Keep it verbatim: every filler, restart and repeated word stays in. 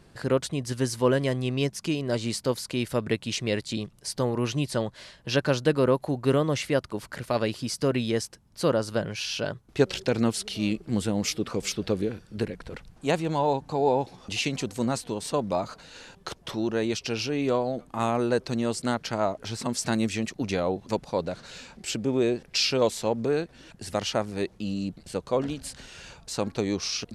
rocznic wyzwolenia niemieckiej nazistowskiej fabryki śmierci. Z tą różnicą, że każdego roku grono świadków krwawej historii jest coraz węższe. Piotr Tarnowski, Muzeum Stutthof w Sztutowie, dyrektor. Ja wiem o około dziesięciu dwunastu osobach, które jeszcze żyją, ale to nie oznacza, że są w stanie wziąć udział w obchodach. Przybyły trzy osoby z Warszawy i z okolic. Są to już